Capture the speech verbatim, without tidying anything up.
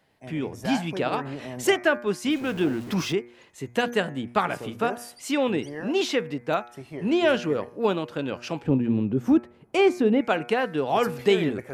pur dix-huit carats, c'est impossible de le toucher, c'est interdit par la FIFA si on n'est ni chef d'État, ni un joueur ou un entraîneur champion du monde de foot, et ce n'est pas le cas de Rolf Dahle.